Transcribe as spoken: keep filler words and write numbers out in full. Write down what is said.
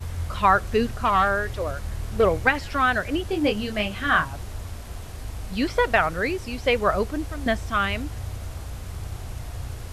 cart, food cart, or little restaurant, or anything that you may have, you set boundaries. You say, we're open from this time